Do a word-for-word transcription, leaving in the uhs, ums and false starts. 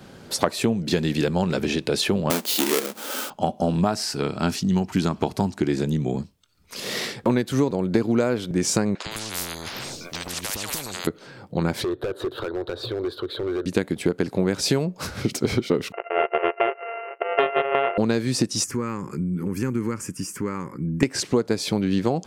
Abstraction, bien évidemment, de la végétation, hein, qui est euh, en, en masse euh, infiniment plus importante que les animaux. Hein. On est toujours dans le déroulage des cinq... On a fait état de cette fragmentation, destruction des habitats que tu appelles conversion. On a vu cette histoire, on vient de voir cette histoire d'exploitation du vivant.